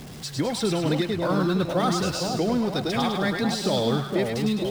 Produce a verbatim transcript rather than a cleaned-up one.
You also don't want to get burned in the process. Going with a top-ranked installer, fifteen